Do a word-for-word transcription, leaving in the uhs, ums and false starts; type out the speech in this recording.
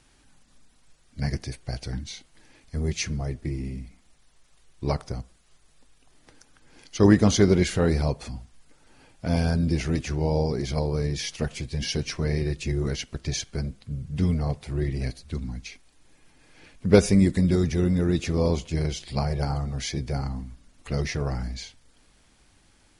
negative patterns in which you might be locked up. So we consider this very helpful. And this ritual is always structured in such a way that you as a participant do not really have to do much. The best thing you can do during the ritual is just lie down or sit down, close your eyes,